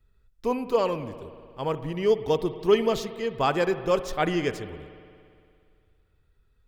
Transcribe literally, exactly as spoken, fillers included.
অত্যন্ত আনন্দিত আমার বিনিয়োগ গত ত্রৈমাসিকে বাজারের দর ছাড়িয়ে গেছে বলে।